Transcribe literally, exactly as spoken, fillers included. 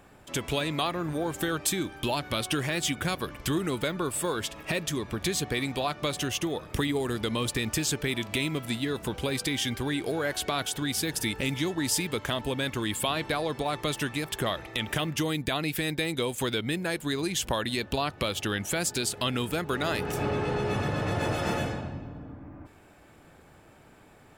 To play Modern Warfare two, Blockbuster has you covered. Through November first, head to a participating Blockbuster store. Pre-order the most anticipated game of the year for PlayStation three or Xbox three sixty, and you'll receive a complimentary five dollars Blockbuster gift card. And come join Donnie Fandango for the midnight release party at Blockbuster in Festus on November ninth.